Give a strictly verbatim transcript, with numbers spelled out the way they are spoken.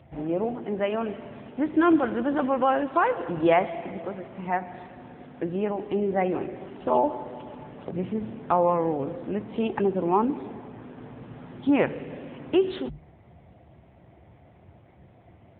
zero and the unit. This number divisible by five? Yes, because it has zero in the unit. So this is our rule. Let's see another one. Here, each